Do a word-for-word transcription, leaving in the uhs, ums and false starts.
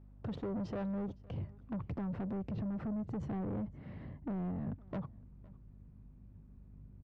porslinkeramik och de fabriker som har funnits i Sverige. Eh, och